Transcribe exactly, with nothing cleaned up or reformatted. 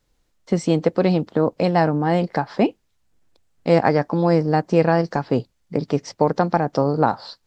Se siente, por ejemplo, el aroma del café, eh, allá como es la tierra del café, del que exportan para todos lados.